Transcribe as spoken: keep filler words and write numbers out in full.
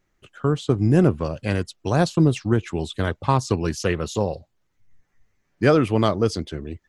curse of Nineveh and its blasphemous rituals can I possibly save us all? The others will not listen to me,